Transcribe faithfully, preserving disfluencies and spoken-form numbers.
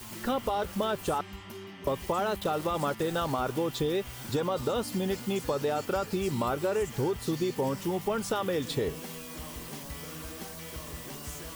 આખા પાર્કમાં ચાર પગપાળા ચાલવા માટેના માર્ગો છે, જેમાં દસ મિનિટની પદયાત્રાથી માર્ગારેટ ધોધ સુધી પહોંચવું પણ સામેલ છે.